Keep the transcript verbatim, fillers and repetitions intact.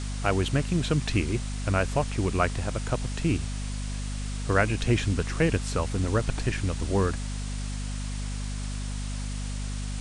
I was making some tea, and I thought you would like to have a cup of tea." Her agitation betrayed itself in the repetition of the word.